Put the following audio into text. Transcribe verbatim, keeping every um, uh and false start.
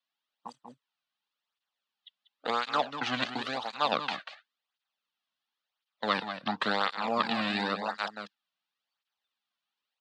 Euh, non, je l'ai ouvert au Maroc. Ouais, donc euh, moi et euh, mon ami